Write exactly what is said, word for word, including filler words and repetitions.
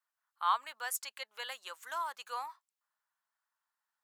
Omni bus ticket விலை எவ்ளோ அதிகம்?